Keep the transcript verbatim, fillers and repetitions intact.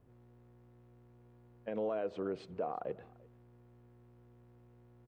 and Lazarus died.